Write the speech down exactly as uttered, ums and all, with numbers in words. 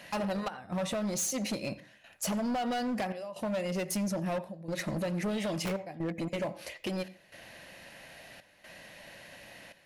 压得很满，然后需要你细品才能慢慢感觉到后面的一些惊悚还有恐怖的成分。你说这种其实我感觉比那种给你